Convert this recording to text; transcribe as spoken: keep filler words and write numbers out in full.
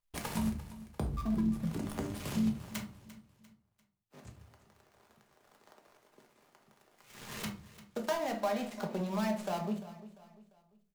Социальная политика понимается обычно